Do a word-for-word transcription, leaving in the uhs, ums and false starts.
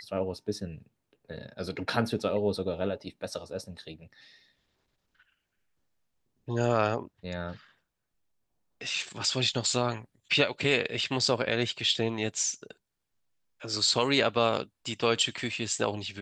zwei Euro ist ein bisschen, äh, also du kannst für zwei Euro sogar relativ besseres Essen kriegen. Ja, Ja, ich, was wollte ich noch sagen? Ja, okay, ich muss auch ehrlich gestehen, jetzt, also sorry, aber die deutsche Küche ist ja auch nicht